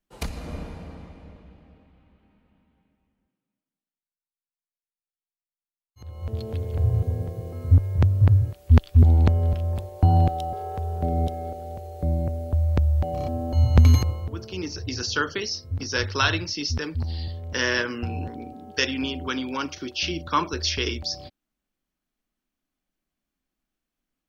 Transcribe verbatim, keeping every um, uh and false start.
Woodskin is, is a surface, is a cladding system um, that you need when you want to achieve complex shapes.